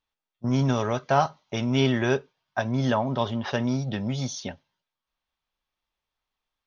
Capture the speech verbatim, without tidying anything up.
Nino Rota est né le à Milan dans une famille de musiciens.